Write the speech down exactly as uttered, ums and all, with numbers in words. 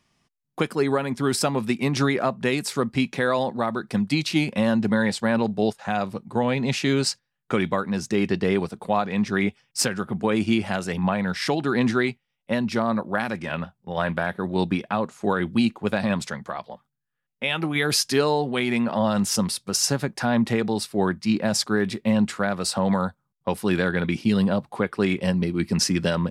Quickly running through some of the injury updates from Pete Carroll, Robert Nkemdiche and Demarius Randall both have groin issues. Cody Barton is day-to-day with a quad injury. Cedric Ogbuehi has a minor shoulder injury. And John Radigan, the linebacker, will be out for a week with a hamstring problem. And we are still waiting on some specific timetables for Dee Eskridge and Travis Homer. Hopefully they're going to be healing up quickly, and maybe we can see them